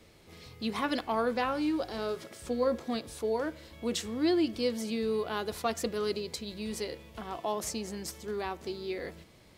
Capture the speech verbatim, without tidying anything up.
You have an R value of four point four, which really gives you uh, the flexibility to use it uh, all seasons throughout the year.